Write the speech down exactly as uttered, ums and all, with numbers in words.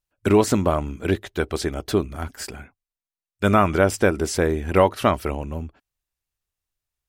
Rosenbaum ryckte på sina tunna axlar. Den andra ställde sig rakt framför honom